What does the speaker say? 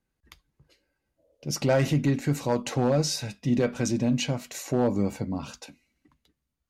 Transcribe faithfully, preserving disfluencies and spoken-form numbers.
Das Gleiche gilt für Frau Thors, die der Präsidentschaft Vorwürfe macht.